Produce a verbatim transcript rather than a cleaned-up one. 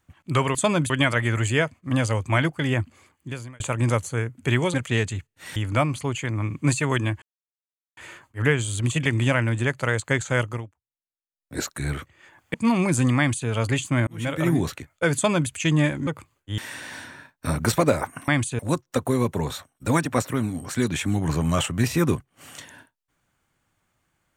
Доброго сонного дня, дорогие друзья. Меня зовут Малюк Илья. Я занимаюсь организацией перевоза мероприятий. И в данном случае, на сегодня, являюсь заместителем генерального директора эс ка икс эй ар Group. эс ка эр. Ну, мы занимаемся различными... Перевозки. Авиационное обеспечение. И... Господа, занимаемся... вот такой вопрос. Давайте построим следующим образом нашу беседу.